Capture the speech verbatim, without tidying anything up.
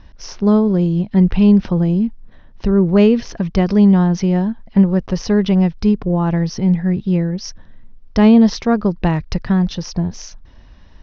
slowly and painfully, through waves of deadly nausea and with the surging of deep waters in her ears, Diana struggled back to consciousness.